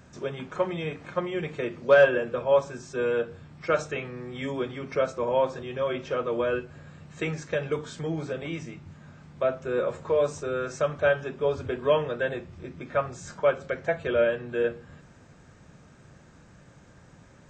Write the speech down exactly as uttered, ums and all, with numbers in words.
When you communi communicate well and the horse is uh, trusting you and you trust the horse and you know each other well, things can look smooth and easy. But uh, of course uh, sometimes it goes a bit wrong and then it, it becomes quite spectacular. And uh,